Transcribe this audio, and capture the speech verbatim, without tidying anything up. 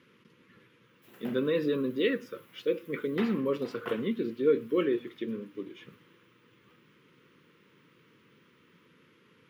Индонезия надеется, что этот механизм можно сохранить и сделать более эффективным в будущем.